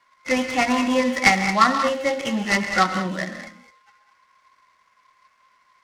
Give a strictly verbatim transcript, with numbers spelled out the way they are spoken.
three Canadians and one recent immigrant from England.